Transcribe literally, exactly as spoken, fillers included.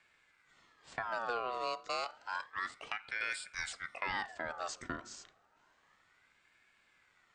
Further data or risk calculation is required for this course.